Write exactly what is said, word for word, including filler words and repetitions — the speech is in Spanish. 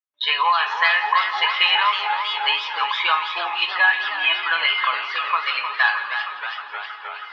Llegó a ser consejero de Instrucción Pública y miembro del Consejo del Estado.